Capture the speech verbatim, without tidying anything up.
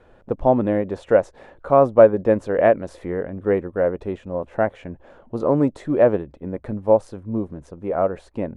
The pulmonary distress caused by the denser atmosphere and greater gravitational attraction was only too evident in the convulsive movements of the outer skin,